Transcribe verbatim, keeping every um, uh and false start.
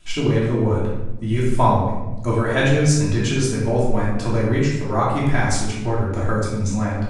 away of the wood, the youth following. Over hedges and ditches they both went till they reached the rocky pass which bordered the herdsman's land.